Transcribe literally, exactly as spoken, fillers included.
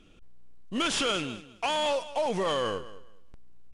Mission all over.